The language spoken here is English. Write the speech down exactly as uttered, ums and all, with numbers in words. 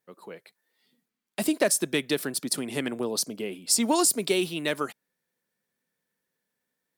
real quick. I think that's the big difference between him and Willis McGahee. See, Willis McGahee never